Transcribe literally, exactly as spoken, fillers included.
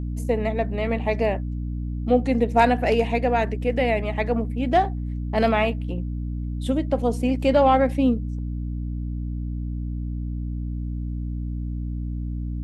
بس ان احنا بنعمل حاجة ممكن تنفعنا في اي حاجة بعد كده، يعني حاجة مفيدة، انا معاكي. شوفي التفاصيل كده وعرفيني.